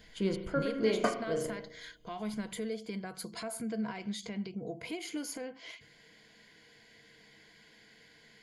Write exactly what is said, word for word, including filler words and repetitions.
She is perfectly Neben der Schlafmahlzeit brauche ich natürlich den dazu passenden eigenständigen O P-Schlüssel.